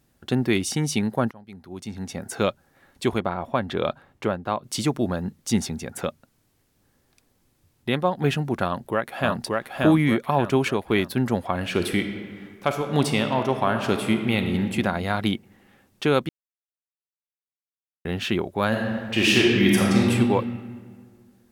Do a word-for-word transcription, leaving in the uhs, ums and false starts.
针对新型冠状病毒进行检测，就会把患者转到急救部门进行检测。联邦卫生部长 Greg Hunt 呼吁澳洲社会尊重华人社区。他说，目前澳洲华人社区面临巨大压力，这并人士有关，只是与曾经去过